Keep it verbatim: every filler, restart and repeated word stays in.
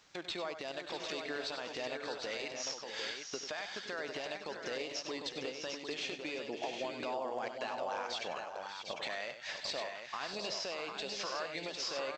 They're two identical figures and identical dates. The fact that they're identical dates leads me to think this should be a, a one dollar like that last one. Okay? So I'm going to say, just for argument's sake,